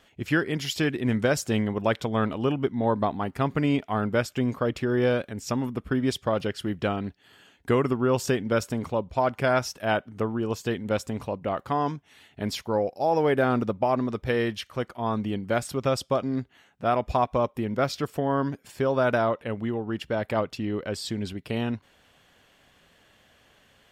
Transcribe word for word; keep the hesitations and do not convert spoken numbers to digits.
If you're interested in investing and would like to learn a little bit more about my company, our investing criteria, and some of the previous projects we've done, go to the Real Estate Investing Club podcast at the real estate investing club dot com and scroll all the way down to the bottom of the page. Click on the Invest With Us button. That'll pop up the investor form. Fill that out, and we will reach back out to you as soon as we can.